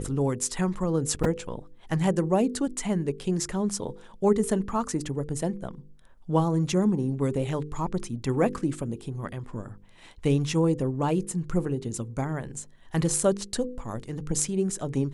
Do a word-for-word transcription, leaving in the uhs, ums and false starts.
lords temporal and spiritual, and had the right to attend the king's council or to send proxies to represent them, while in Germany, where they held property directly from the king or emperor, they enjoyed the rights and privileges of barons, and as such took part in the proceedings of the